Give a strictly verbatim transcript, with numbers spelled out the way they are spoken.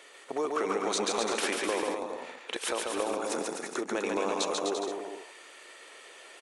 The workroom wasn't a hundred feet long, but it felt longer than a good many miles I walked.